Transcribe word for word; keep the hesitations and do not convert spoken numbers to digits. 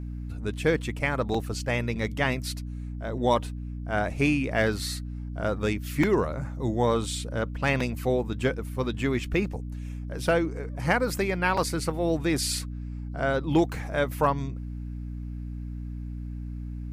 the church accountable for standing against uh, what uh, he, as uh, the Führer, was uh, planning for the for the Jewish people. So, how does the analysis of all this uh, look uh, from